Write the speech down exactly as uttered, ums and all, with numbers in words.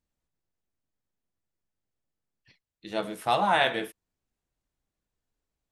Já ouvi falar, é bem